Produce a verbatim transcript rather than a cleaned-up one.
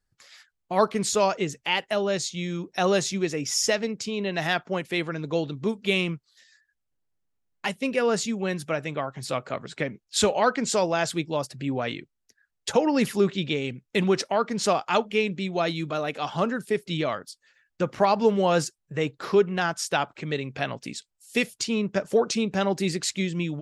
Arkansas is at L S U. L S U is a seventeen and a half point favorite in the Golden Boot game. I think L S U wins, but I think Arkansas covers. Okay. So Arkansas last week lost to B Y U. Totally fluky game in which Arkansas outgained B Y U by like one hundred fifty yards. The problem was they could not stop committing penalties. fifteen, fourteen penalties, excuse me,